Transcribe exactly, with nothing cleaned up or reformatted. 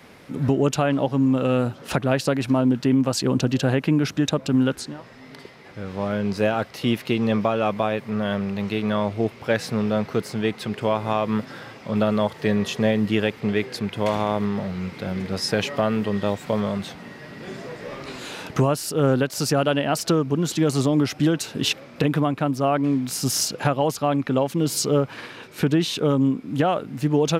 beurteilen, auch im äh, Vergleich, sage ich mal, mit dem, was ihr unter Dieter Hecking gespielt habt im letzten Jahr? Wir wollen sehr aktiv gegen den Ball arbeiten, ähm, den Gegner hochpressen und dann einen kurzen Weg zum Tor haben und dann auch den schnellen, direkten Weg zum Tor haben. Und ähm, das ist sehr spannend und darauf freuen wir uns. Du hast äh, letztes Jahr deine erste Bundesliga-Saison gespielt. Ich denke, man kann sagen, dass es herausragend gelaufen ist äh, für dich. Ähm, ja, wie beurteilst